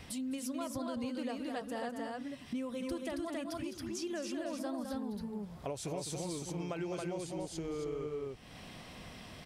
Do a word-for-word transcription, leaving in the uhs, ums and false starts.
d'une maison abandonnée de la rue de la Table, mais aurait totalement détruit dix logements aux alentours. Alors souvent, souvent, malheureusement, souvent, ce...